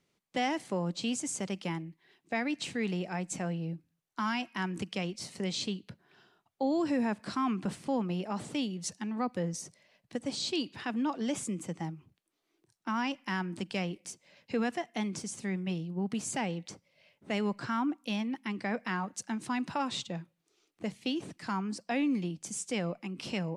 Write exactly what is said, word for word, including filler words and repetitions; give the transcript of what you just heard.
Therefore, Jesus said again, "Very truly I tell you, I am the gate for the sheep. All who have come before me are thieves and robbers, but the sheep have not listened to them. I am the gate. Whoever enters through me will be saved. They will come in and go out and find pasture. The thief comes only to steal and kill